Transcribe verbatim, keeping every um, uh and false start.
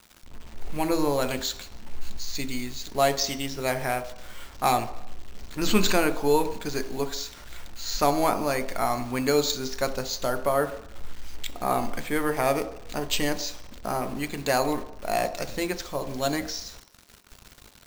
one of the Linux C Ds, live C Ds that I have. Um, this one's kind of cool because it looks somewhat like um, Windows, because it's got the start bar. Um, if you ever have it, have a chance, um, you can download it at, I think it's called Linux